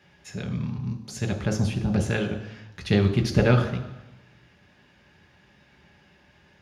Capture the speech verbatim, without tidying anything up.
C'est, hem, c'est la place ensuite un passage que tu as évoqué tout à l'heure et